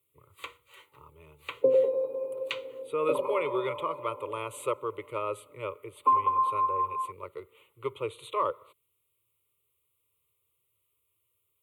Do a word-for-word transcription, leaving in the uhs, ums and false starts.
Amen. So this morning we're going to talk about the Last Supper because, you know, it's Communion Sunday and it seemed like a good place to start.